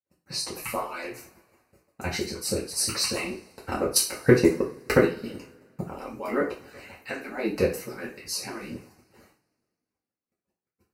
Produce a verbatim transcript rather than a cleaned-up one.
It's five. Actually, it says sixteen. Uh, that's pretty, pretty uh, moderate. And the rate depth limit is how many